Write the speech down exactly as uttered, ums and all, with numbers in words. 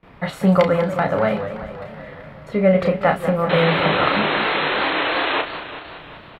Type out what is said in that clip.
are single bands, by the way. So you're going to take that single band from on.